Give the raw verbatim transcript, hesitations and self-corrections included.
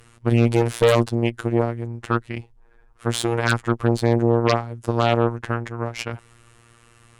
but he again failed to meet Kudyat in Turkey, for soon after Prince Andrew arrived, the latter returned to Russia.